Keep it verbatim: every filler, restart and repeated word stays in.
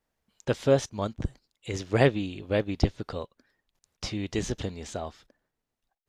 The first month is very, very difficult to discipline yourself.